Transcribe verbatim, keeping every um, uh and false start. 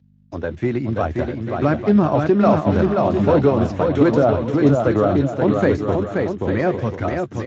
Und empfehle ihn weiter. Bleib immer auf dem Laufenden. Folge uns bei Twitter, Instagram und Facebook. Mehr Podcasts.